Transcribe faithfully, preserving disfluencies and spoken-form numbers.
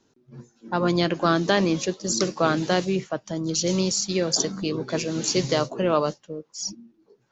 Abanyarwanda n'inshuti z'u Rwanda bifatanyije n'Isi yose kwibuka Jenoside yakorewe Abatutsi